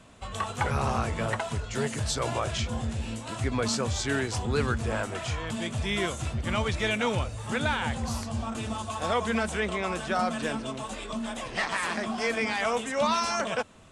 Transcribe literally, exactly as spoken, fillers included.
Ah, I gotta quit drinking so much. I'll give myself serious liver damage. Yeah, big deal. You can always get a new one. Relax. I hope you're not drinking on the job, gentlemen. Kidding, I hope you are.